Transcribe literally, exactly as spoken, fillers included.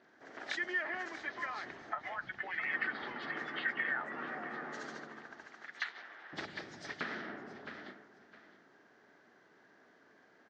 Give me a hand with this guy! I've marked the point of interest, Toasty. Check it out.